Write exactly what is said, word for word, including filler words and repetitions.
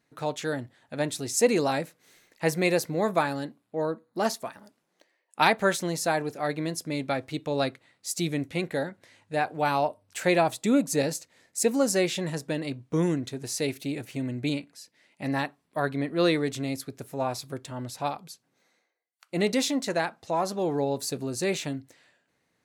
culture, and eventually city life has made us more violent or less violent. I personally side with arguments made by people like Steven Pinker that while trade-offs do exist, civilization has been a boon to the safety of human beings. And that argument really originates with the philosopher Thomas Hobbes. In addition to that plausible role of civilization,